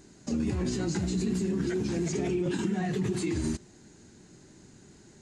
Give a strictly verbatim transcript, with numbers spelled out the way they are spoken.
Я все, значит, летим, уже не сгорим на этом пути.